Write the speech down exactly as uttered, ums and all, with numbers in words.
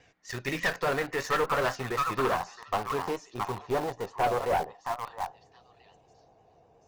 Se utiliza actualmente solo para las investiduras, banquetes y funciones de Estado reales.